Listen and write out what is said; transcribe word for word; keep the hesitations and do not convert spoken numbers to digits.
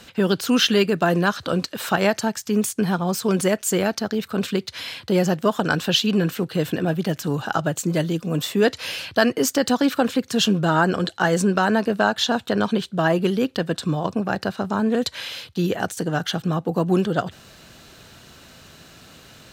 höhere Zuschläge bei Nacht- und Feiertagsdiensten herausholen. Sehr zäher Tarifkonflikt, der ja seit Wochen an verschiedenen Flughäfen immer wieder zu Arbeitsniederlegungen führt. Dann ist der Tarifkonflikt zwischen Bahn- und Eisenbahnergewerkschaft ja noch nicht beigelegt. Der wird morgen weiter verwandelt. Die Ärztegewerkschaft Marburger Bund oder auch